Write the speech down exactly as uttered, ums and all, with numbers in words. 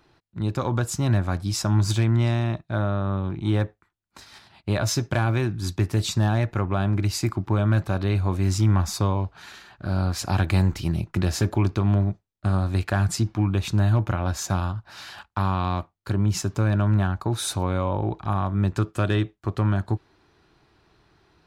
Mně to obecně nevadí, samozřejmě je, je asi právě zbytečné a je problém, když si kupujeme tady hovězí maso z Argentiny, kde se kvůli tomu vykácí půl deštného pralesa a krmí se to jenom nějakou sojou a my to tady potom jako